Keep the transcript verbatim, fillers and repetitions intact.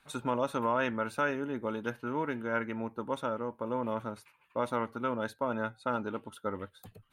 Prantsusmaal asuva A I Marseille ülikooli tehtud uuringu järgi muutub osa Euroopa lõunaosast, kaasa arvatud Lõuna-Hispaania, sajandi lõpuks kõrbeks.